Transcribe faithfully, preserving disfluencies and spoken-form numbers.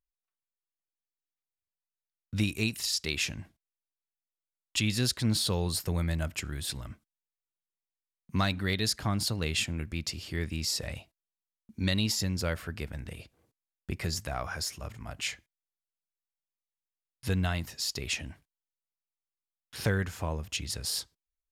The eighth station. Jesus consoles the women of Jerusalem. My greatest consolation would be to hear thee say, many sins are forgiven thee, because thou hast loved much. The ninth station. Third fall of Jesus.